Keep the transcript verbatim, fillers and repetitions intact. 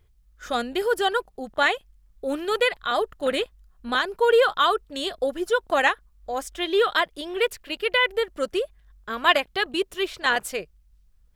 সন্দেহজনক উপায়ে অন্যদের আউট করে মানকড়ীয় আউট নিয়ে অভিযোগ করা অস্ট্রেলীয় আর ইংরেজ ক্রিকেটারদের প্রতি আমার একটা বিতৃষ্ণা আছে।